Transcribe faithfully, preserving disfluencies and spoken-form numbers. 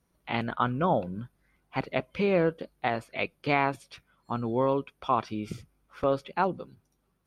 An Unknown had appeared as a guest on World Party's first album.